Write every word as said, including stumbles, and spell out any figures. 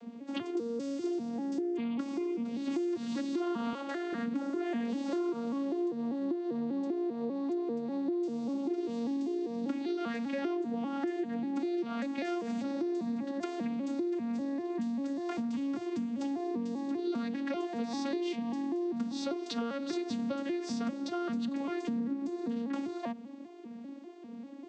Sometimes it's funny, sometimes quite rude.